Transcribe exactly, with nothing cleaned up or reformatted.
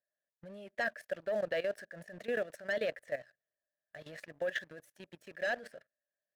Мне и так с трудом удается концентрироваться на лекциях. А если больше двадцати пяти градусов,